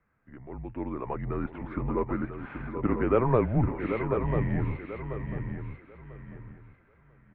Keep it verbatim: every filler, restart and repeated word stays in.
Quemó el motor de la máquina de destrucción de papeles, pero quedaron algunos, quedaron algunos, quedaron algunos.